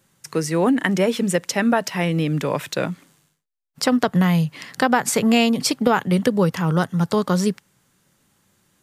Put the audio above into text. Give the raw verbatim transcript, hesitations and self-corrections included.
Diskussion, an der ich im September teilnehmen durfte. Trong tập này, các bạn sẽ nghe những trích đoạn đến từ buổi thảo luận mà tôi có dịp